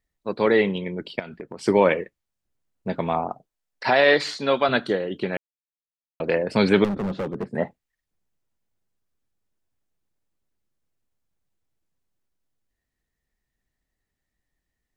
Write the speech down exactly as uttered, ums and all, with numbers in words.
のトレーニングの期間ってこうすごい、なんかまあ、耐え忍ばなきゃいけないので、その自分との勝負ですね。